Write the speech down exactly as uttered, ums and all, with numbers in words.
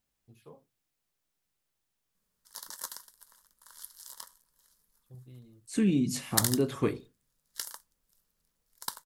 你说，兄弟，最长的腿，